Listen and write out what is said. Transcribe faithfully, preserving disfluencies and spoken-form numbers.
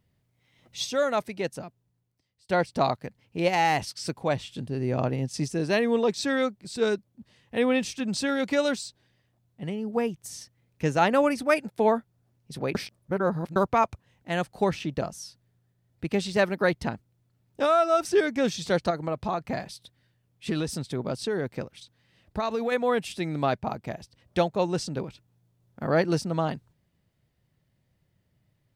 Sure enough, he gets up, starts talking. He asks a question to the audience. He says, anyone like serial, uh, anyone interested in serial killers? And then he waits, because I know what he's waiting for. He's waiting for her to up, and of course she does, because she's having a great time. Oh, I love serial killers. She starts talking about a podcast she listens to about serial killers. Probably way more interesting than my podcast. Don't go listen to it. All right? Listen to mine.